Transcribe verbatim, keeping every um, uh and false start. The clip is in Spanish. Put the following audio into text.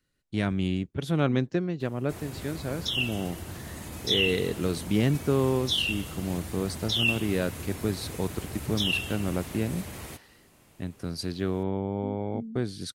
Y a mí personalmente me llama la atención, ¿sabes? Como eh, los vientos y como toda esta sonoridad que pues otro tipo de música no la tiene. Entonces yo pues es-